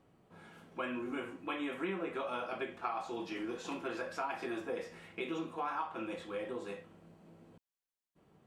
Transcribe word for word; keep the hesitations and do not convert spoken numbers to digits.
When, when you've really got a, a big parcel due, that's something as exciting as this, it doesn't quite happen this way, does it?